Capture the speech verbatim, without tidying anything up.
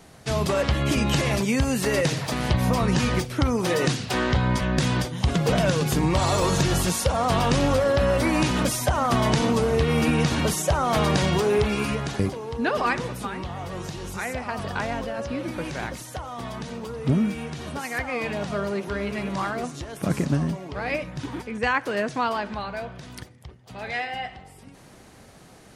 No, but he can't use it. If only he could prove it. Well, tomorrow's just a song away, a song away, a song away. No, I don't mind. I had to, I had to ask you to push back. Hmm? It's not like I can get up early for anything tomorrow. Fuck it, man. Right? Exactly. That's my life motto. Fuck it.